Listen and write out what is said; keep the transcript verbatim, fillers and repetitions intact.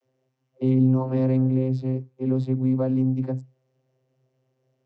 E il nome era inglese e lo seguiva l'indicazione.